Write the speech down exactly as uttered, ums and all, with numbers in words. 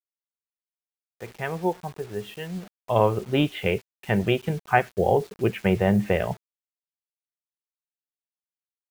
The chemical composition of leachate can weaken pipe walls, which may then fail.